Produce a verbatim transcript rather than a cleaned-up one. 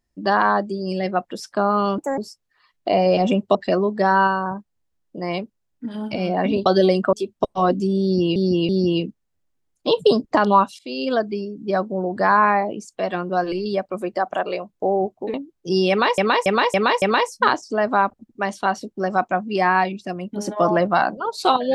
dar, de levar para os cantos, é, a gente pode qualquer lugar, né? É, a gente Uhum. pode ler enquanto a gente pode, enfim, tá numa fila de, de algum lugar, esperando ali e aproveitar para ler um pouco. E é mais, é mais, é mais, é mais, é mais fácil levar, mais fácil levar para viagens também, que você pode Nossa. levar não só um